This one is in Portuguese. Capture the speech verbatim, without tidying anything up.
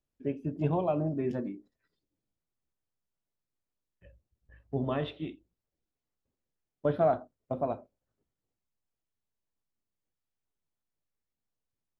Tem que se desenrolar no inglês ali. Por mais que. Pode falar, pode falar.